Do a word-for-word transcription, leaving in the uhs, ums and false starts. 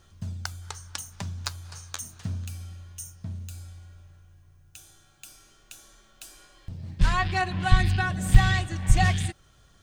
I've got a blind spot the size of Texas.